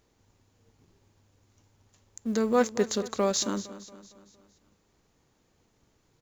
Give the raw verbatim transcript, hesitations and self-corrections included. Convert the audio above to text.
добавь пятьсот круассан